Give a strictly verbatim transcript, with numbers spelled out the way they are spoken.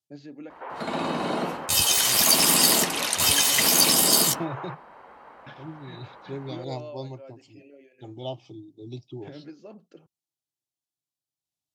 بس بيقول لك شايف بيعملها في آه، بالمر يقعد كان في يحن كان ويقول بيلعب في الLeague two أصلًا. بالضبط.